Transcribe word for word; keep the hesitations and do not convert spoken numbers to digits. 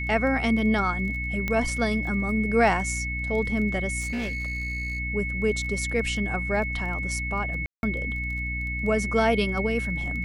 Ever and anon, a rustling among the grass told him that a snake, with which description of reptile the spot abounded, was gliding away from him.